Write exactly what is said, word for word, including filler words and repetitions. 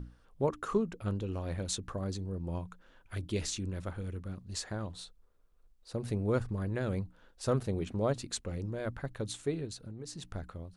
What could underlie her surprising remark, "I guess you never heard about this house"? Something worth my knowing, something which might explain Mayor Packard's fears and Missus Packard.